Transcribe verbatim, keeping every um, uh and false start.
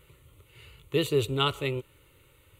This is nothing